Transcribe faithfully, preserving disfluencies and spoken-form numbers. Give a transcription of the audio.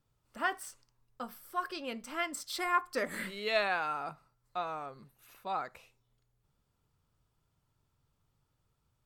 That's a fucking intense chapter. Yeah. Um, fuck.